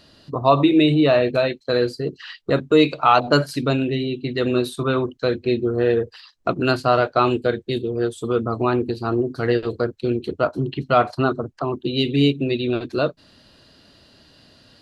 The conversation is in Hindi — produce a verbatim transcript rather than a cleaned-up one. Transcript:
हॉबी में ही आएगा एक तरह से। अब तो एक आदत सी बन गई है कि जब मैं सुबह उठ करके जो है अपना सारा काम करके जो है सुबह भगवान के सामने खड़े होकर के उनके प्रा- उनकी प्रार्थना करता हूँ, तो ये भी एक मेरी मतलब